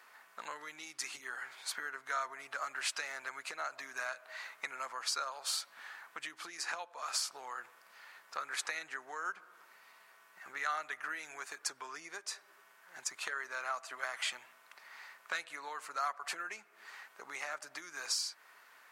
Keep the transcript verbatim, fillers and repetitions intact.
And Lord, we need to hear, Spirit of God, we need to understand, and we cannot do that in and of ourselves. Would you please help us, Lord, to understand your word, and beyond agreeing with it, to believe it, and to carry that out through action. Thank you, Lord, for the opportunity that we have to do this.